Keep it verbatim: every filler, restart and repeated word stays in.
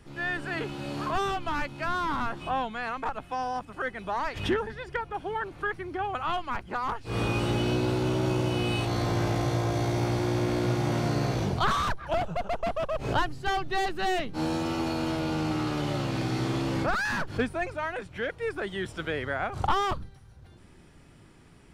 Dizzy! Oh my gosh! Oh man, I'm about to fall off the freaking bike. Keely's just got the horn freaking going. Oh my gosh! Ah! I'm so dizzy! Ah! These things aren't as drifty as they used to be, bro. Oh!